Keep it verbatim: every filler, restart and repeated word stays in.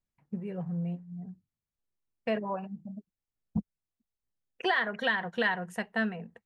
Dios mío. Pero bueno. Claro, claro, claro, exactamente.